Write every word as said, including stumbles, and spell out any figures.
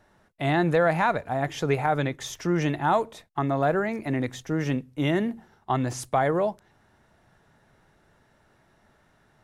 And there I have it. I actually have an extrusion out on the lettering and an extrusion in on the spiral.